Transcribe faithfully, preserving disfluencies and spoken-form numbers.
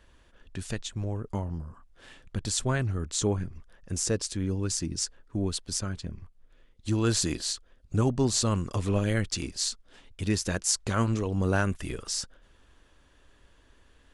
to fetch more armor. But the swineherd saw him, and said to Ulysses, who was beside him, "Ulysses, noble son of Laertes, it is that scoundrel Melanthius.